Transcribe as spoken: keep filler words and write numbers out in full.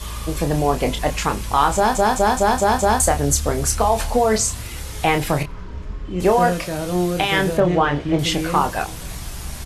for the mortgage at Trump Plaza, Seven Springs Golf Course, and for York, and the one in Chicago.